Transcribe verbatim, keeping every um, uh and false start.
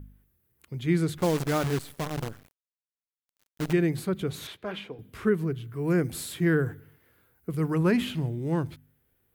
When Jesus calls God his Father, we're getting such a special, privileged glimpse here of the relational warmth